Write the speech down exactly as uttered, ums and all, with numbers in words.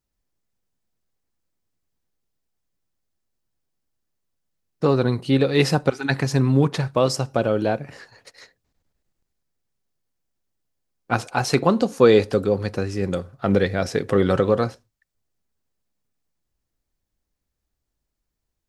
Todo tranquilo. Esas personas que hacen muchas pausas para hablar. ¿Hace hace cuánto fue esto que vos me estás diciendo, Andrés? Hace, porque lo recordás.